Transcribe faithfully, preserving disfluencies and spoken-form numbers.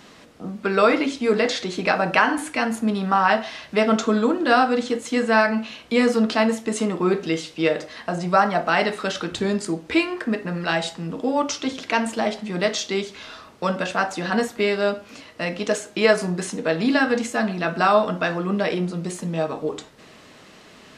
bläulich-violettstichige, aber ganz, ganz minimal, während Holunder, würde ich jetzt hier sagen, eher so ein kleines bisschen rötlich wird. Also die waren ja beide frisch getönt, so pink mit einem leichten Rotstich, ganz leichten Violettstich, und bei Schwarze Johannisbeere äh, geht das eher so ein bisschen über lila, würde ich sagen, lila-blau, und bei Holunder eben so ein bisschen mehr über rot.